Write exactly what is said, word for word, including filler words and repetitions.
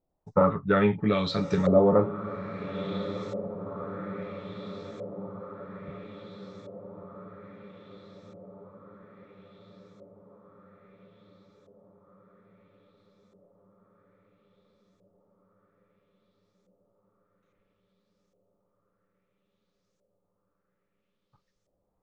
estar ya vinculados al tema laboral.